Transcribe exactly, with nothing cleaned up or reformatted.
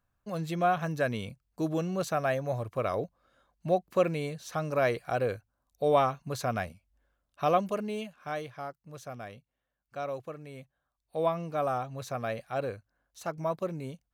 अनजिमा हान्जानि गुबुन मोसानाय महरफोराव मगफोरनि सांग्राई आरो अवा मोसानाय, हालामफोरनि हाइ-हाक मोसानाय, गार'फोरनि अवांगाला मोसानाय आरो चाकमाफोरनि